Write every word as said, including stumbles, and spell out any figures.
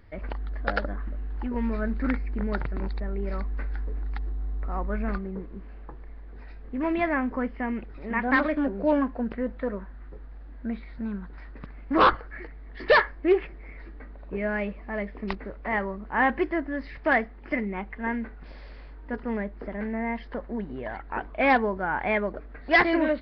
sada. Imamo avanturski mod sam instalirao. Kao obožavam i... Imam jedan koji sam na tabletu... Danas smo cool na kompjuteru. Misli snimati. Šta? Joj, Alex sam mi to... Evo, a pitate što je crn ekran. Totalno je crno nešto. Uja, evo ga, evo ga. Ja sam...